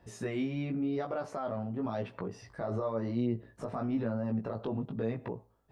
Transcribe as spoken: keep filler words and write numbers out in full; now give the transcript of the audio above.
Esses aí me abraçaram demais, pô. Esse casal aí, essa família, né, me tratou muito bem, pô.